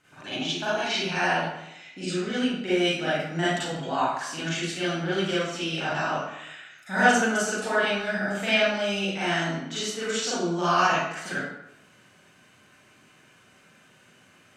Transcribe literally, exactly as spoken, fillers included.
Okay, she felt like she had these really big, like, mental blocks. You know, she was feeling really guilty about her husband was supporting her family, and just there was just a lot of sort of